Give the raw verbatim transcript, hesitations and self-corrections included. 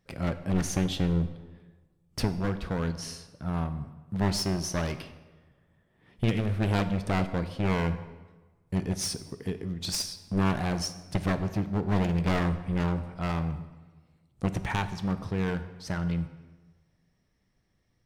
uh, an ascension to work towards, um, versus like, you know, even if we had youth dodgeball here, it, it's it, just not as developed with where we're going to go, you know, um, like the path is more clear sounding.